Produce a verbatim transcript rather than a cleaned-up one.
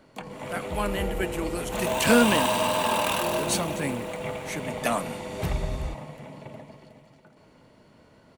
That one individual that's determined that something should be done.